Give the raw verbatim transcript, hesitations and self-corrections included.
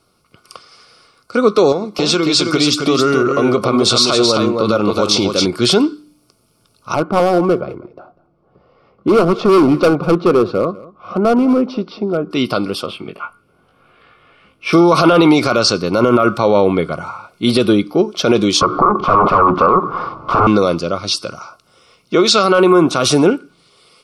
그리고 또 계시록에서 그리스도를 언급하면서 사용하는 또 다른 호칭이 있다면 그것은 알파와 오메가입니다. 이 호칭은 일 장 팔 절에서 하나님을 지칭할 때 이 단어를 썼습니다. 주 하나님이 가라사대 나는 알파와 오메가라. 이제도 있고 전에도 있었고 장차올 자요 전능한 자라 하시더라. 여기서 하나님은 자신을